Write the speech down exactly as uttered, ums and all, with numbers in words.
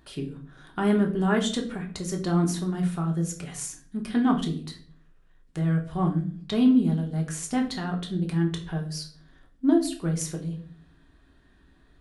Q. I am obliged to practice a dance for my father's guests, and cannot eat. Thereupon Dame Yellowlegs stepped out and began to pose, most gracefully.